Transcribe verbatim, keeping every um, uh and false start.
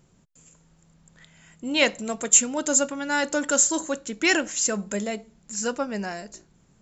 нет но почему то запоминает только слух вот теперь все блядь запоминает